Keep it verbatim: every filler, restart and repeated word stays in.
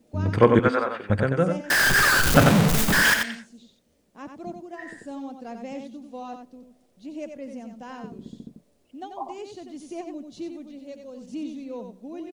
متربي مثلا في المكان ده. A procuração, através do voto, de representá-los, não deixa de ser motivo de regozijo e orgulho